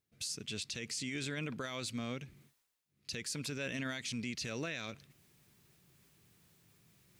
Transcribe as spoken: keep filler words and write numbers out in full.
that just takes the user into browse mode, takes them to that interaction detail layout,